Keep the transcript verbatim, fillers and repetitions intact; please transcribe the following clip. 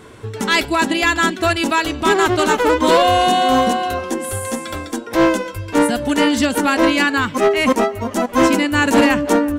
Hai cu Adriana Antoni Valibanato la frumos. Să punem jos pe Adriana. Eh, cine n-ar vrea?